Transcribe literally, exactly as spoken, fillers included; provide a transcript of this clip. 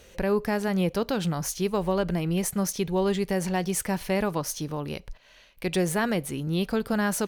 Preukázanie totožnosti vo volebnej miestnosti dôležité z hľadiska férovosti volieb. Keďže zamedzí niekoľkonásobnej